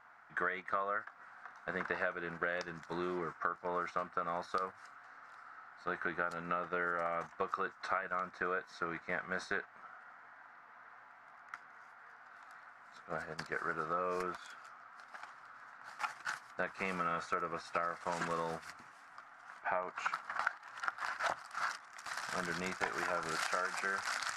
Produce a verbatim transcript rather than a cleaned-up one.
gray color. I think they have it in red and blue or purple or something also. So like we got another uh, booklet tied onto it so we can't miss it. Let's go ahead and get rid of those. That came in a sort of a styrofoam little pouch. Underneath it we have the charger.